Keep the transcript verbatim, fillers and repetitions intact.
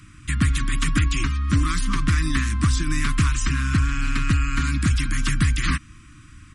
Peki peki peki uğraşma benle başını yakarsın. Peki peki peki